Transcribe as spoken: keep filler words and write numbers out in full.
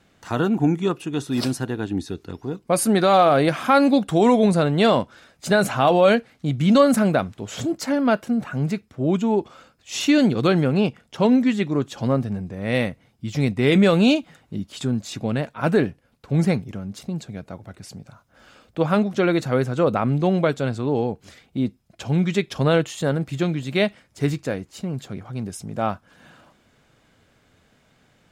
다른 공기업 쪽에서 이런 사례가 좀 있었다고요? 맞습니다. 이 한국도로공사는요, 지난 사월 이 민원 상담 또 순찰 맡은 당직 보조 오십팔 명이 정규직으로 전환됐는데 이 중에 네 명이 이 기존 직원의 아들, 동생 이런 친인척이었다고 밝혔습니다. 또 한국전력의 자회사죠, 남동발전에서도 이 정규직 전환을 추진하는 비정규직의 재직자의 친인척이 확인됐습니다.